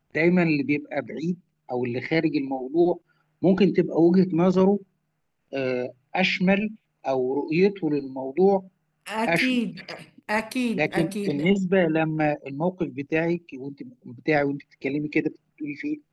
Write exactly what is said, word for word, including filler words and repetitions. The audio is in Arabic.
دايما اللي بيبقى بعيد او اللي خارج الموضوع ممكن تبقى وجهة نظره آه، اشمل او رؤيته للموضوع اشمل. اكيد اكيد لكن اكيد بالنسبه لما الموقف بتاعك وانت بتاعي وانت بتتكلمي كده بتقولي فيه